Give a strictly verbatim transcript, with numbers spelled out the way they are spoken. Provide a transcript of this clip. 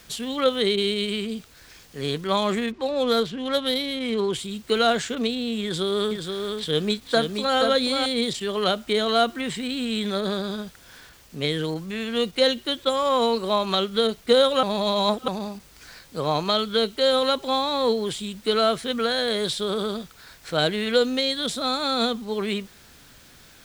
soulevés. Les blancs jupons à soulever, aussi que la chemise, se mit à travailler sur la pierre la plus fine. Mais au bout de quelque temps, grand mal de cœur la prend, grand mal de cœur la prend, aussi que la faiblesse. Fallut le médecin pour lui